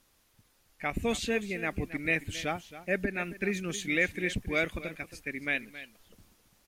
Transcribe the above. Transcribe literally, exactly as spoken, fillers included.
Καθώς έβγαινε από την αίθουσα, έμπαιναν τρεις νοσηλεύτριες που έρχονταν καθυστερημένες.